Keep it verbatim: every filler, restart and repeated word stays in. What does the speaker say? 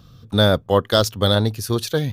اپنا pod cost بنانے کی سوچ رہے ہیں؟